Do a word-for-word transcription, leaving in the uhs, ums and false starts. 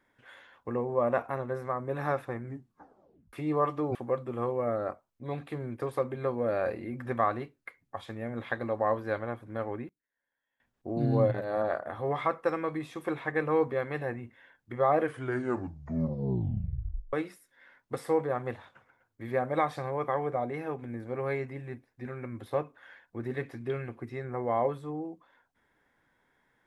واللي هو لأ أنا لازم أعملها فاهمني. في برضه في برضه اللي هو ممكن توصل بيه اللي هو يكذب عليك عشان يعمل الحاجة اللي هو عاوز يعملها في دماغه دي. امم. وهو حتى لما بيشوف الحاجة اللي هو بيعملها دي بيبقى عارف اللي هي بتضر كويس، بس هو بيعملها. بيعملها عشان هو اتعود عليها، وبالنسبة له هي دي اللي بتديله الانبساط، ودي اللي بتديله النيكوتين اللي هو عاوزه.